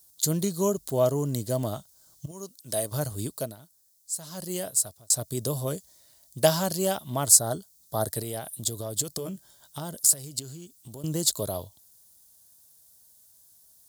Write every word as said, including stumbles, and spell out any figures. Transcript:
ᱪᱚᱱᱰᱤᱜᱚᱲ ᱯᱚᱣᱨᱚ ᱱᱤᱜᱚᱢᱟᱜ ᱢᱩᱲᱩᱫ ᱫᱟᱭᱵᱷᱟᱨ ᱦᱩᱭᱩᱜ ᱠᱟᱱᱟ ᱥᱟᱦᱟᱨ ᱨᱮᱭᱟᱜ ᱥᱟᱯᱷᱟ ᱥᱟᱯᱷᱤ ᱫᱚᱦᱚᱭ, ᱰᱟᱦᱟᱨ ᱨᱮᱭᱟᱜ ᱢᱟᱨᱥᱟᱞ, ᱯᱟᱨᱠ ᱨᱮᱭᱟᱜ ᱡᱚᱜᱟᱣ ᱡᱚᱛᱚᱱ ᱟᱨ ᱥᱟᱹᱦᱤᱡᱩᱦᱤ ᱵᱚᱱᱫᱮᱡ ᱠᱚᱨᱟᱣ ᱾